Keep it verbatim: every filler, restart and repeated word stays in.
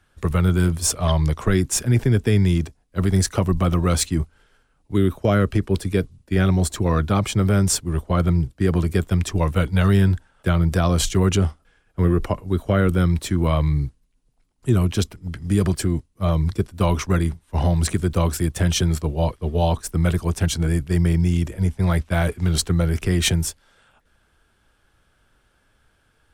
preventatives, um, the crates, anything that they need, everything's covered by the rescue. We require people to get the animals to our adoption events. We require them to be able to get them to our veterinarian down in Dallas, Georgia. And we rep- require them to, um, you know, just be able to um, get the dogs ready for homes, give the dogs the attentions, the, walk, the walks, the medical attention that they, they may need, anything like that, administer medications.